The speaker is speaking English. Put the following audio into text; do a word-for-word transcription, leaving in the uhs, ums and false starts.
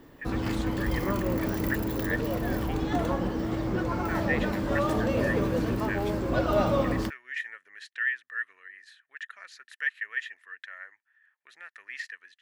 Mysterious burglaries, which caused such speculation for a time, was not the least of his